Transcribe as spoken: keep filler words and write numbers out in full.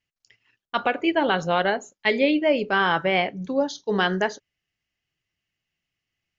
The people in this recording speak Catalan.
A partir d'aleshores, a Lleida hi va haver dues comandes